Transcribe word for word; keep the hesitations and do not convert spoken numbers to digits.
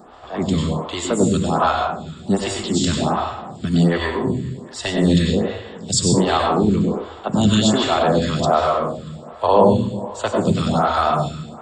အဲ့ဒီဒီစကုပ္ပတာမျက်စိကြည့်ကြတာမမြင်ဘူးဆင်းရဲတယ်အဆိုးမရဘူးလို့အမှန်တန်ရှုလာတဲ့အခါကျတော့ဩစကုပ္ပတာက